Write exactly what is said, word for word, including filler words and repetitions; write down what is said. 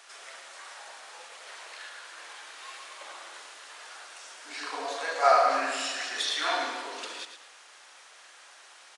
Je commencerai par une suggestion, une proposition.